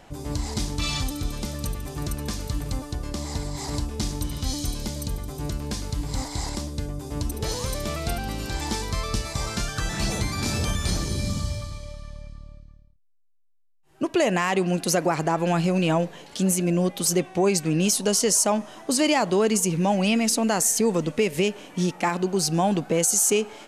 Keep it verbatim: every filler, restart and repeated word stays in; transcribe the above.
No plenário, muitos aguardavam a reunião. quinze minutos depois do início da sessão, os vereadores irmão Emerson da Silva, do P V, e Ricardo Guzmão, do P S C,